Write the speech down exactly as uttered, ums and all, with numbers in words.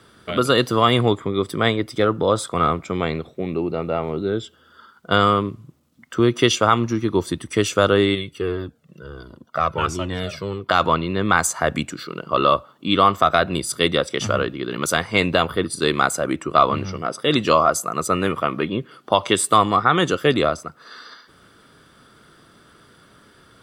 بذار اتفاقا این حکم گفتی من یه تیکر رو باز کنم چون من این خونده بودم در موردش. توی کشور همونجور که گفتی تو کشورهایی که قوانینشون قوانین مذهبی توشونه، حالا ایران فقط نیست، خیلی از کشورهای دیگه داریم، مثلا هند هم خیلی چیزای مذهبی تو قوانینشون هست، خیلی جا هستن، اصلا نمیخوایم بگیم، پاکستان ما همه جا خیلی هستن.